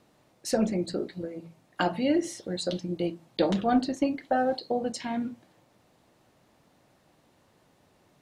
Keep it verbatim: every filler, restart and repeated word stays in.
something totally obvious or something they don't want to think about all the time.